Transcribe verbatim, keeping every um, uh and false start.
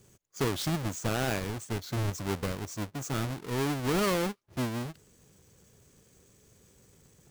So she decides that she wants to go back with Supersonic. Oh well, hmm.